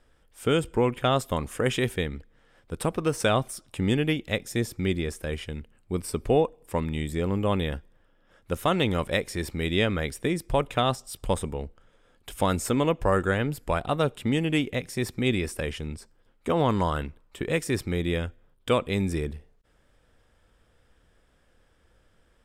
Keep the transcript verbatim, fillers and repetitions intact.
First broadcast on Fresh F M, the top of the South's community access media station, with support from New Zealand On Air. The funding of Access Media makes these podcasts possible. To find similar programs by other community access media stations, go online to access media dot n z.